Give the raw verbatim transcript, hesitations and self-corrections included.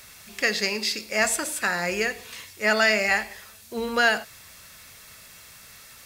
Fica, gente, essa saia, ela é uma